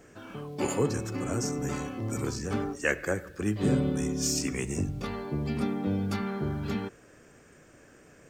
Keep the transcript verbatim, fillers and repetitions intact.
Уходят праздные друзья, я как примерный семенин.